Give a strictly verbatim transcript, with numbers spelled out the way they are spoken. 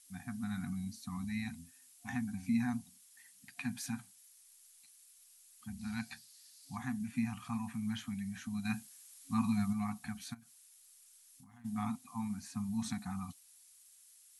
بحب أنا الأماكن السعودية، بحب فيها الكبسة خد بالك، وأحب فيها الخروف المشوي اللي بيشوه ده برضه بيعملوه على الكبسة، وأحب عندهم السمبوسك على